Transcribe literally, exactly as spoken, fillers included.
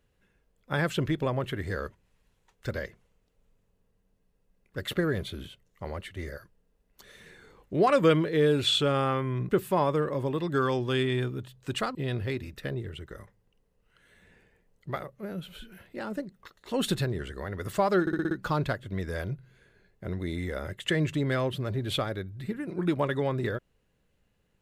I have some people I want you to hear today. Experiences I want you to hear. One of them is um, the father of a little girl, the, the the child in Haiti ten years ago. About, well, yeah, I think close to ten years ago. Anyway, the father contacted me then, and we uh, exchanged emails, and then he decided he didn't really want to go on the air.